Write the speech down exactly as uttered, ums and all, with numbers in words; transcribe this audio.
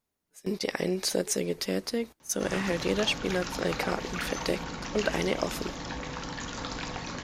Sind die Einsätze getätigt, so erhält jeder Spieler zwei Karten verdeckt und eine offen.